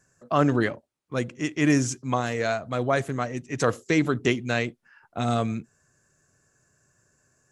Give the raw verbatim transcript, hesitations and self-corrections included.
unreal. Like it, it is my, uh, my wife and my, it, it's our favorite date night. Um,